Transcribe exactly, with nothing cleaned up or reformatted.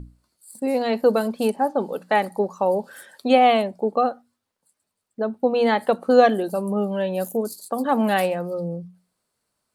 คือยังไง คือบางทีถ้าสมมุติแฟนกูเขาแย่ กูก็ แล้วกูมีนัดกับเพื่อนหรือกับมึง อะไรอย่างเงี้ย กูต้องทำไงอะมึง?